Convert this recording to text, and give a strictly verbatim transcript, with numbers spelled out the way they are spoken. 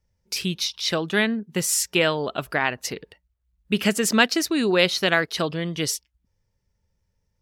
teach children the skill of gratitude. Because as much as we wish that our children just